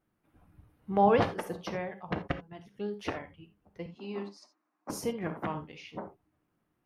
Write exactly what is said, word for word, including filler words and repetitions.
Morris is the chair of the medical charity, the Hughes Syndrome Foundation.